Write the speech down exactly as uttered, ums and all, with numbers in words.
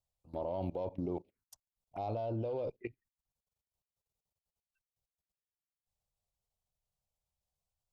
مروان بابلو، على اللي هو